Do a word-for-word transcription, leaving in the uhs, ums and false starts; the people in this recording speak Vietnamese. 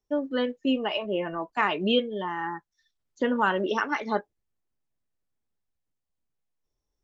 trước lên phim là em thấy là nó cải biên là Chân Hoàn bị hãm hại thật.